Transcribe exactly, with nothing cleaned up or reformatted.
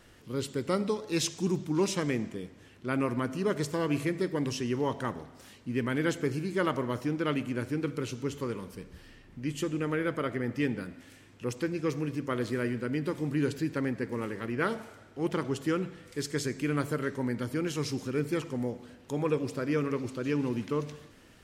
respetando escrupulosamente la normativa que estaba vigente cuando se llevó a cabo y de manera específica la aprobación de la liquidación del presupuesto del once. Dicho de una manera para que me entiendan, los técnicos municipales y el Ayuntamiento han cumplido estrictamente con la legalidad. Otra cuestión es que se quieran hacer recomendaciones o sugerencias como cómo le gustaría o no le gustaría a un auditor